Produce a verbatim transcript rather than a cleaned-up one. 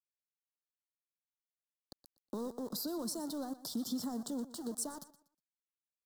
我我所以我现在就来提提看，就这个家庭